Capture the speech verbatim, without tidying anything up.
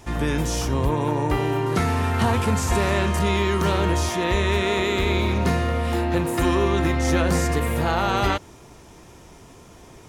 Been shown I can stand here unashamed and fully justified.